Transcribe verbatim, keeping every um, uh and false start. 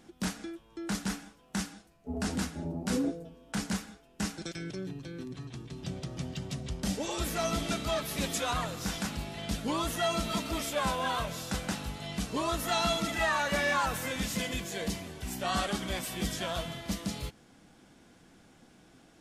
Uzalud me podsjećaš, uzalud pokušavaš, uzalud draga, ja se više ničeg starog ne sjećam.